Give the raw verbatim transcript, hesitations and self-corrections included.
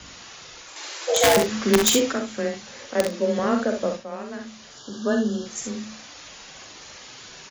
Чай, включи кафе, от бумага попала в больницу.